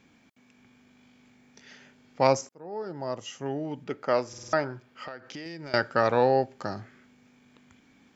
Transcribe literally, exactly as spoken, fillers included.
Построй маршрут до Казань хоккейная коробка.